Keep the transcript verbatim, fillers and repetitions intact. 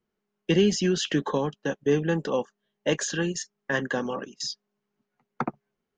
It is used to quote the wavelength of X-rays and gamma rays.